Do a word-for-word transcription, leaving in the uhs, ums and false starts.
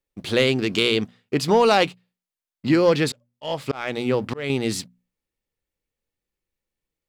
playing the game. It's more like you're just offline and your brain is